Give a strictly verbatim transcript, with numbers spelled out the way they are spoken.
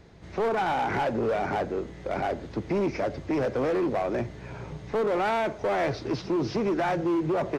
For I had to, I had to, I had to Tupi, que a Tupi também era igual, né? Foram lá com a exclusividade do A P